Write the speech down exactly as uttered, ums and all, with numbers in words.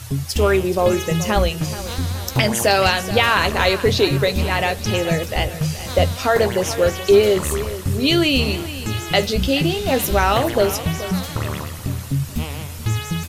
story we've always been telling. And so, um, yeah, I, I appreciate you bringing that up, Taylor, that, that part of this work is really educating as well, those